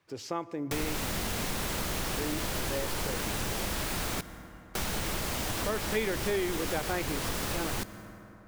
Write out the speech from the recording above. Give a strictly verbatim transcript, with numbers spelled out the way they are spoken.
to something big, do that too. First Peter two, which I think is kind of